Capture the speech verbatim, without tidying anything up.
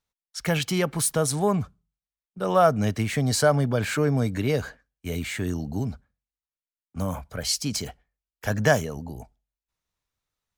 Скажете, я пустозвон? Да ладно, это еще не самый большой мой грех. Я еще и лгун. Но, простите, когда я лгу?